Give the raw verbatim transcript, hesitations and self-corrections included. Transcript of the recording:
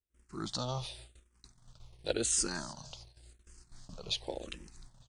First off, that is sound. That is quality.